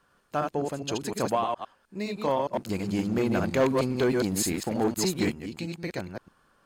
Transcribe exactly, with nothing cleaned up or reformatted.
但部分組織就話呢個仍然未能夠應對現時服務資源已經逼近。